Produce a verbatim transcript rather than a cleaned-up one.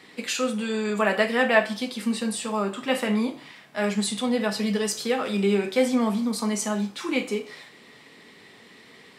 quelque chose de voilà, d'agréable à appliquer qui fonctionne sur euh, toute la famille. Euh, je me suis tournée vers celui de Respire, il est euh, quasiment vide, on s'en est servi tout l'été.